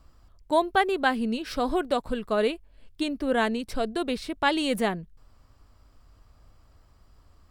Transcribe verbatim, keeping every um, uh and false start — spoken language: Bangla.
কোম্পানি বাহিনী শহর দখল করে, কিন্তু রানী ছদ্মবেশে পালিয়ে যান।